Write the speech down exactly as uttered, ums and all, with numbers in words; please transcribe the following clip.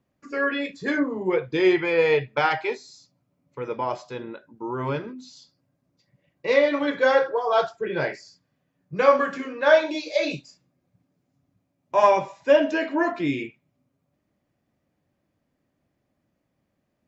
thirty-two, David Backes for the Boston Bruins. And we've got, well, that's pretty nice. Number two ninety-eight, Authentic Rookie,